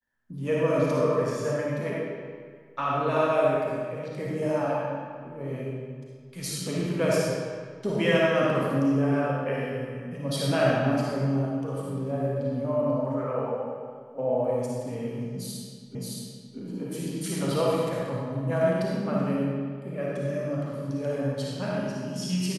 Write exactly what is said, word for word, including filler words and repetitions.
Guillermo del Toro precisamente hablaba de que él quería eh, que sus películas tuvieran una profundidad eh, emocional, más que una profundidad de guión o, o, o, este, s- s- fi- filosófica como Iñárritu, más bien quería tener una profundidad emocional. Y, y sí, sí